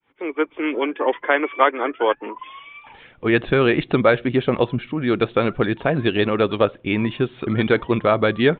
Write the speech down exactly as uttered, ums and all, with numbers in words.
sitzen und auf keine Fragen antworten. Oh, jetzt höre ich zum Beispiel hier schon aus dem Studio, dass da eine Polizeisirene oder sowas Ähnliches im Hintergrund war bei dir.